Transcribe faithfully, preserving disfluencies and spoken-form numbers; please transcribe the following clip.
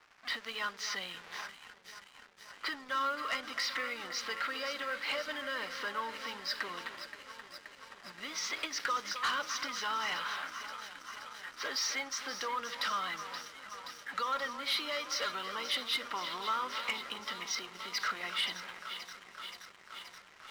to the unseen. To know and experience the creator of heaven and earth and all things good. This is God's heart's desire. So since the dawn of time, God initiates a relationship of love and intimacy with his creation.